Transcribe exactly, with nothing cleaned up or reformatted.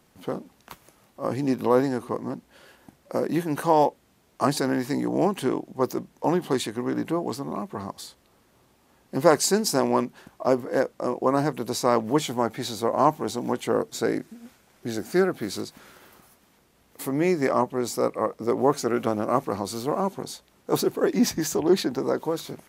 Uh, he needed lighting equipment. Uh, you can call Einstein anything you want to, but the only place you could really do it was in an opera house. In fact, since then, when, I've, uh, when I have to decide which of my pieces are operas and which are, say, music theater pieces, for me, the operas that are, the works that are done in opera houses are operas. That was a very easy solution to that question.